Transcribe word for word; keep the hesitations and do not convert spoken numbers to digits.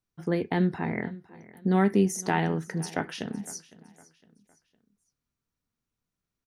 Late Empire, Northeast style of constructions.